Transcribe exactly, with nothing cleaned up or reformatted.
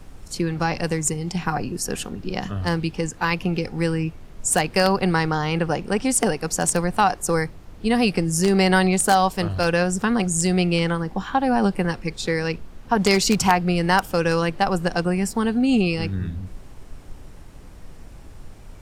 to invite others into how I use social media, uh-huh. um, because I can get really psycho in my mind of like, like you say, like obsess over thoughts, or you know how you can zoom in on yourself in uh-huh. photos. If I'm like zooming in on like, well, how do I look in that picture? Like, how dare she tag me in that photo? Like that was the ugliest one of me. Like, mm-hmm.